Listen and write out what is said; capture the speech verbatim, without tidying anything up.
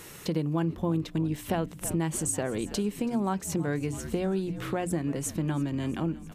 At one point when you felt it's necessary. Do you think in Luxembourg is very present this phenomenon,